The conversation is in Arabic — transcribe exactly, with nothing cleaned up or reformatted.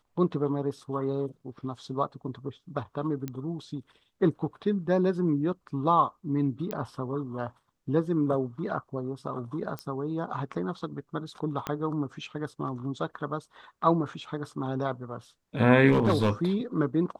كنت بمارس هوايات وفي نفس الوقت كنت بش- بهتم بدروسي. الكوكتيل ده لازم يطلع من بيئة سوية. لازم لو بيئة كويسة أو بيئة سوية هتلاقي نفسك بتمارس كل حاجة، ومفيش حاجة اسمها مذاكرة بس، أو مفيش حاجة اسمها لعب بس. في ايوه بالظبط. توفيق ما بين